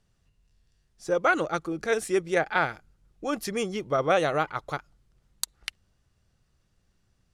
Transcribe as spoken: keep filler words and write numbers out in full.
Sɛ ɛba no akonkansie bia a wontumi nyi baba yara akwa.